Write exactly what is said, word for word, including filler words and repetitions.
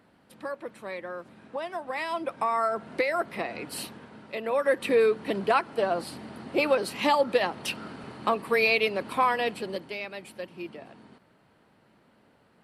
Perpetrator went around our barricades in order to conduct this. He was hell-bent on creating the carnage and the damage that he did.